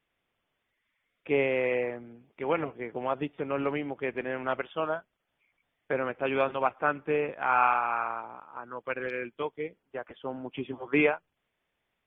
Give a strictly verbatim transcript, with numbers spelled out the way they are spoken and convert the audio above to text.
que, que bueno, que como has dicho no es lo mismo que tener una persona, pero me está ayudando bastante a, a no perder el toque, ya que son muchísimos días